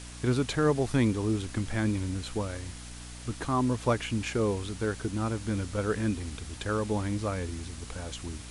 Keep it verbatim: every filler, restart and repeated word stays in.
It is a terrible thing to lose a companion in this way, but calm reflection shows that there could not have been a better ending to the terrible anxieties of the past week.